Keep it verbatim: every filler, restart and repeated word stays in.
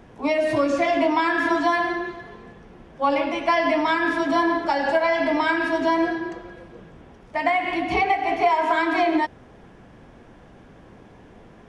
उहे social demands हुजनि, political demands हुजनि, कल्चरल डिमांड्स हुजनि, तॾहिं किथे न किथे असांजे